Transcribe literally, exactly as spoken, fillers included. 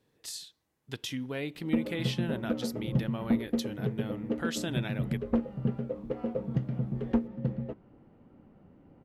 the two-way communication and not just me demoing it to an unknown person, and I don't get